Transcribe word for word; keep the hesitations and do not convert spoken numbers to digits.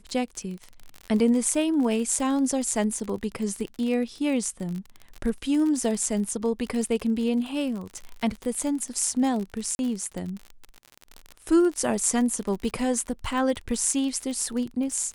objective, and in the same way sounds are sensible because the ear hears them, perfumes are sensible because they can be inhaled, and the sense of smell perceives them. Foods are sensible because the palate perceives their sweetness,